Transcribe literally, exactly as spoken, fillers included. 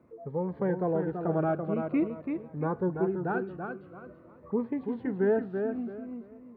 Vamos enfrentar logo esse camarada aqui, na tranquilidade. Quando a gente tivesse